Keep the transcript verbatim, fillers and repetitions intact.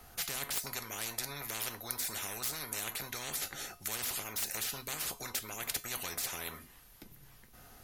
Stärksten Gemeinden waren Gunzenhausen, Merkendorf, Wolframs-Eschenbach und Marktbirolsheim.